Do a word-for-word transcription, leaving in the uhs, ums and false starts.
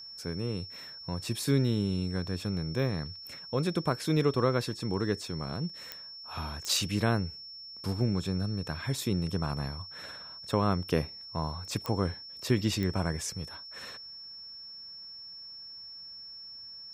이 어, 집순이가 되셨는데 언제 또 박순이로 돌아가실지 모르겠지만 아, 집이란 무궁무진합니다. 할 수 있는 게 많아요. 저와 함께 어, 집콕을 즐기시길 바라겠습니다.